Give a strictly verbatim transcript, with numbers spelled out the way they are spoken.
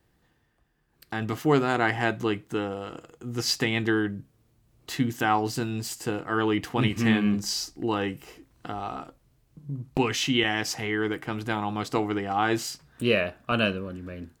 And before that, I had like the the standard two thousands to early twenty tens, mm-hmm. like uh, bushy ass hair that comes down almost over the eyes. Yeah, I know the one you mean.